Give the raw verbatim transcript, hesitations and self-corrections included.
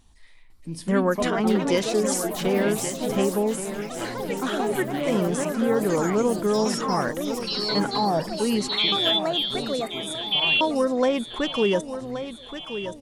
There were tiny dishes, chairs, tables, a hundred things dear to a little girl's heart, and all pleased her. All were laid quickly. All were laid quickly.